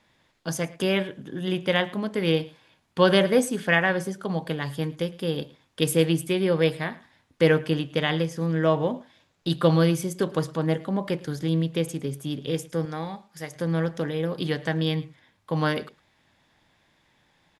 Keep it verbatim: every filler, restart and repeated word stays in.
O sea, que literal, ¿cómo te diré? Poder descifrar a veces como que la gente que, que se viste de oveja, pero que literal es un lobo. Y como dices tú, pues poner como que tus límites y decir, esto no, o sea, esto no lo tolero. Y yo también, como de,